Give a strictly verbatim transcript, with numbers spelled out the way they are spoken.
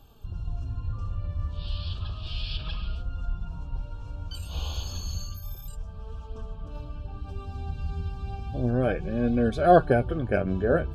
Alright, and there's our captain, Captain Garrett.